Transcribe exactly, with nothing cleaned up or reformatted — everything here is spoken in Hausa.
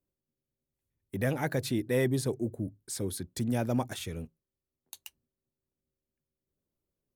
Idan aka ce ɗaya bisa uku sau sittin ya zama ashirin.